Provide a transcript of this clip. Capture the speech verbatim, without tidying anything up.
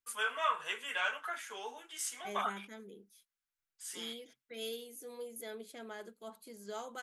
foi uma revirar o cachorro de cima a baixo. Exatamente. Sim. E fez um exame chamado cortisol